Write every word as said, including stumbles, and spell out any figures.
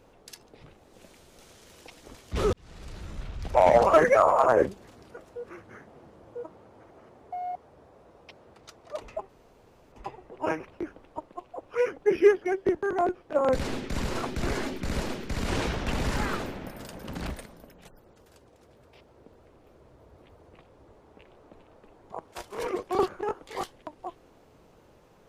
Oh my god! Like, you just got super much stuck.